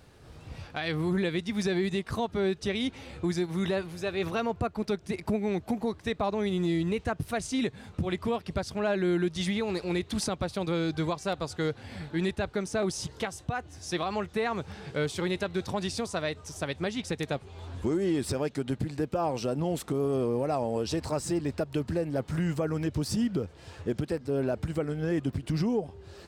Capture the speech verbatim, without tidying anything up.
Ah, vous l'avez dit, vous avez eu des crampes, euh, Thierry. Vous, vous, vous avez vraiment pas concocté, con, concocté pardon, une, une étape facile pour les coureurs qui passeront là le, le dix juillet. On est, on est tous impatients de, de voir ça parce qu'une étape comme ça, aussi casse-pattes, c'est vraiment le terme. Euh, sur une étape de transition, ça va être, ça va être magique cette étape. Oui, oui, c'est vrai que depuis le départ, j'annonce que euh, voilà, j'ai tracé l'étape de plaine la plus vallonnée possible et peut-être la plus vallonnée depuis toujours.